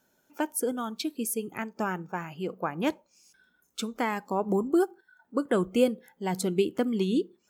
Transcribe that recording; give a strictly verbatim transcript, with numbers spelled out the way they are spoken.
Vắt sữa non trước khi sinh an toàn và hiệu quả nhất. Chúng ta có bốn bước. Bước đầu tiên là chuẩn bị tâm lý.